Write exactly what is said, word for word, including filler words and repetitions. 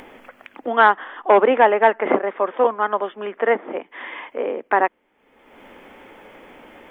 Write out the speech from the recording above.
unha obriga legal que se reforzou no ano dos mil trece eh, para